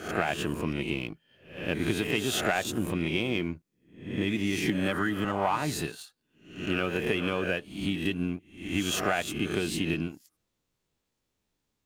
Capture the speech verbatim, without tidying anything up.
scratch him from the game. And because if they just scratched him from the game, maybe the issue never even arises. You know, that they know that he didn't, he was scratched because he didn't